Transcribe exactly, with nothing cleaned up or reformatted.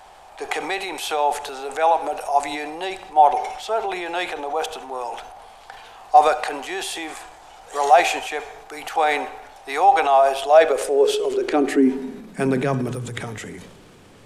to commit himself to the development of a unique model, certainly unique in the Western world, of a conducive relationship between the organised labour force of the country and the government of the country.